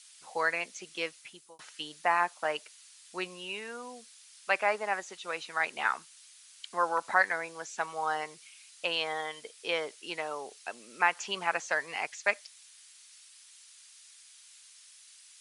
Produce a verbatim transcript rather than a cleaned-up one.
important to give people feedback. Like when you, like I even have a situation right now where we're partnering with someone and it, you know, my team had a certain expectation